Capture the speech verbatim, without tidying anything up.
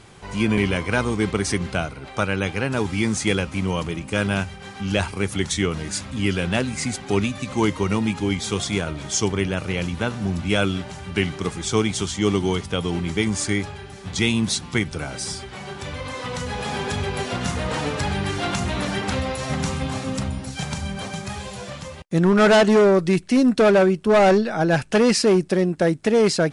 tiene el agrado de presentar para la gran audiencia latinoamericana las reflexiones y el análisis político, económico y social sobre la realidad mundial del profesor y sociólogo estadounidense James Petras. En un horario distinto al habitual, a las trece y treinta y tres aquí